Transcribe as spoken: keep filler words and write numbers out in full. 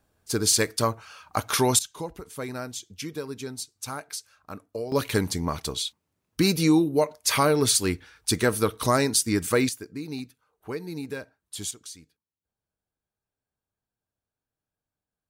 to the sector across corporate finance, due diligence, tax, and all accounting matters. B D O work tirelessly to give their clients the advice that they need when they need it to succeed.